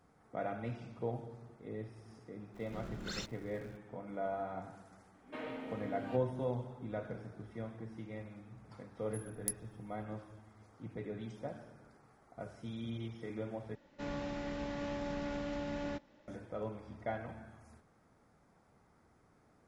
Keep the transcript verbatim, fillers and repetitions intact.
para México es el tema que tiene que ver con la con el acoso y la persecución que siguen defensores de derechos humanos y periodistas. Así se lo hemos hecho al Estado mexicano.